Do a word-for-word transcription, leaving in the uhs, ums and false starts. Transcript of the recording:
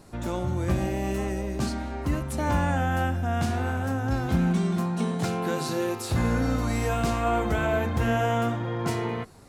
Don't waste your time, 'cause it's who we are right now.